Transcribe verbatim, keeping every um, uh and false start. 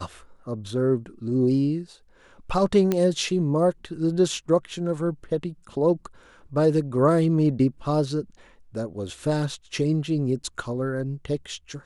observed Louise, pouting as she marked the destruction of her petty cloak by the grimy deposit that was fast changing its color and texture.